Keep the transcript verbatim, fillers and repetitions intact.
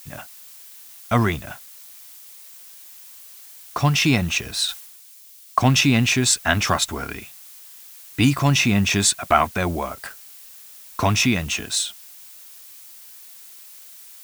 Arena. Conscientious. Conscientious and trustworthy. Be conscientious about their work. Conscientious.